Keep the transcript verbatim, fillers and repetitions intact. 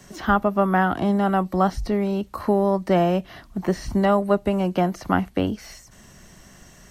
top of a mountain on a blustery, cool day with the snow whipping against my face.